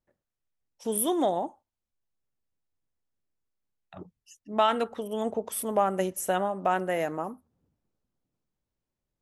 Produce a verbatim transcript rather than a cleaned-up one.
Kuzu mu? Ben de kuzunun kokusunu ben de hiç sevmem. Ben de yemem.